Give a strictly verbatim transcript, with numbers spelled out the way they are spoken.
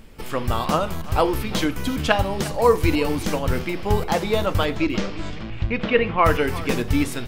From now on, I will feature two channels or videos from other people at the end of my videos. It's getting harder to get a decent